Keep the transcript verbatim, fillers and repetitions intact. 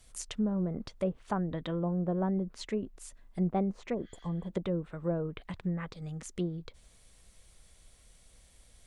next moment they thundered along the London streets and then straight onto the Dover Road at maddening speed.